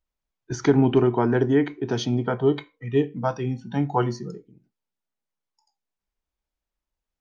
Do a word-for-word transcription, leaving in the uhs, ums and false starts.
Ezker-muturreko alderdiek eta sindikatuek ere bat egin zuten koalizioarekin.